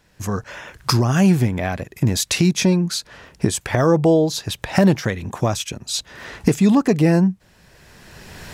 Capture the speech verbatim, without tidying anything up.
driving at it in his teachings, his parables, his penetrating questions. If you look again,